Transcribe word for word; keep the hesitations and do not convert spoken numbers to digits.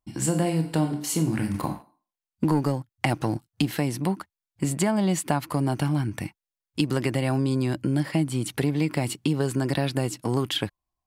задают тон всему рынку. Google, Apple и Facebook сделали ставку на таланты. И благодаря умению находить, привлекать и вознаграждать лучших